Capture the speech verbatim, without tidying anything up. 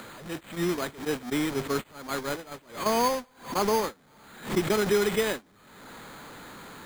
hits you like it did me the first time I read it. I was like, oh, my Lord, he's going to do it again.